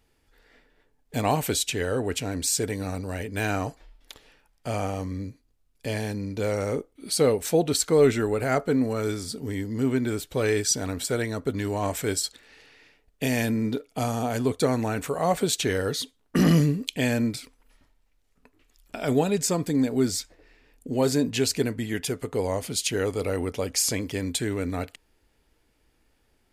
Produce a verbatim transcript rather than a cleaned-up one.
an office chair, which I'm sitting on right now. Um, and uh, so full disclosure, what happened was we move into this place and I'm setting up a new office. And uh, I looked online for office chairs and I wanted something that was, wasn't just going to be your typical office chair that I would like sink into and not.